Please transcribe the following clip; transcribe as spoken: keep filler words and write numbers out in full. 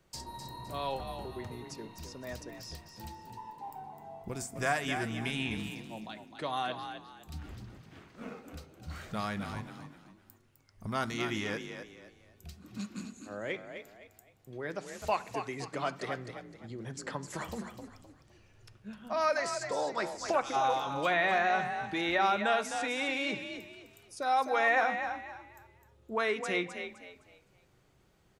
Oh, but we need to. Semantics. What does what that, does that even mean? mean? Oh my god. No, I know. I'm not an I'm idiot. Not idiot. Alright. Where the fuck did these goddamn units come from? Oh, they stole my fucking... Somewhere beyond the sea. Somewhere. Waiting.